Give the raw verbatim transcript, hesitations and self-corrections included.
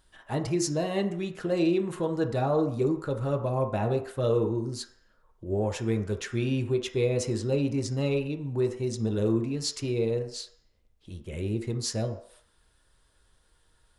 and his land reclaim from the dull yoke of her barbaric foes, watering the tree which bears his lady's name with his melodious tears, he gave himself.